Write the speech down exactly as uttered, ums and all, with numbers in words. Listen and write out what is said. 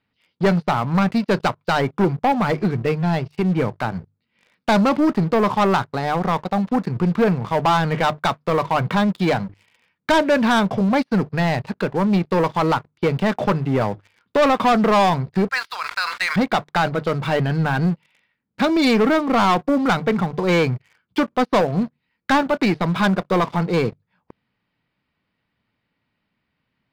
ยังสามารถที่จะจับใจกลุ่มเป้าหมายอื่นได้ง่ายเช่นเดียวกันแต่เมื่อพูดถึงตัวละครหลักแล้วเราก็ต้องพูดถึงเพื่อนๆของเขาบ้างนะครับกับตัวละครข้างเคียงการเดินทางคงไม่สนุกแน่ถ้าเกิดว่ามีตัวละครหลักเพียงแค่คนเดียวตัวละครรองถือเป็นส่วนเติมเต็มให้กับการผจญภัยนั้นๆทั้งมีเรื่องราวปุ่มหลังเป็นของตัวเองจุดประสงค์การปฏิสัมพันธ์กับตัวละครเอก